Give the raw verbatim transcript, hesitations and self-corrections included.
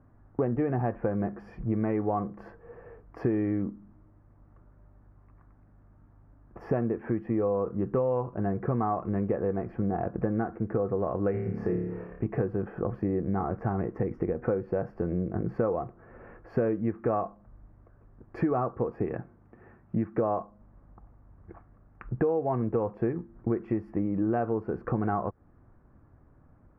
when doing a headphone mix, you may want to send it through to your, your D A W and then come out and then get the mix from there, but then that can cause a lot of latency because of obviously the amount of time it takes to get processed and, and so on. So you've got two outputs here. You've got D A W one and D A W two, which is the levels that's coming out of